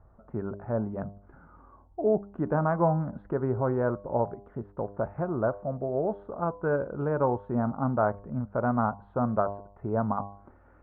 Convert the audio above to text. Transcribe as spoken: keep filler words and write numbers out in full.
till helgen. Och denna gång ska vi ha hjälp av Kristoffer Helle från Borås att leda oss i en andakt inför denna söndags tema.